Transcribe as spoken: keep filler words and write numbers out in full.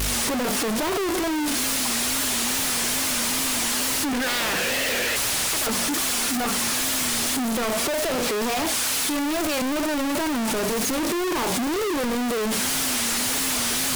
그렇게 짜릿한 doctor कहते हैं कि मैं गेंदे बोलने का मतलब से तीन आदमी बोलेंगे